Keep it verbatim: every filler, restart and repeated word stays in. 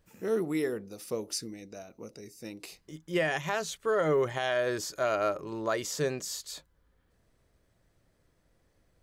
Very weird, the folks who made that, what they think. Yeah, Hasbro has uh, licensed